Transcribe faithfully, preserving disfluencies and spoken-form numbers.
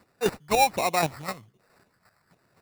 Ist doof, aber...